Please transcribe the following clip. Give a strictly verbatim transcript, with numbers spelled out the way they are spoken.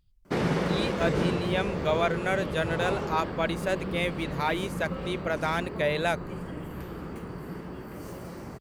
ई अधिनियम governor general आ परिषद केँ विधायी शक्ति प्रदान कयलक।